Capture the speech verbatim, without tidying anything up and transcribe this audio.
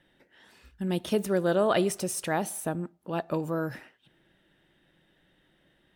When my kids were little, I used to stress somewhat over